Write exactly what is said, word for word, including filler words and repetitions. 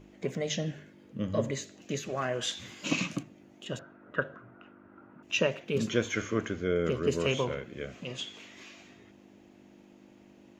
definition mm-hmm. of this these wires. Just, just check this. Just refer to the this, reverse this table. Side, yeah. Yes.